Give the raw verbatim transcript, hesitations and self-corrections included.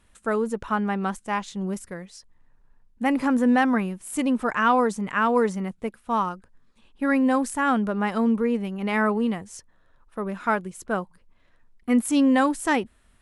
froze upon my mustache and whiskers. Then comes a memory of sitting for hours and hours in a thick fog, hearing no sound but my own breathing and Arowhena's, for we hardly spoke, and seeing no sight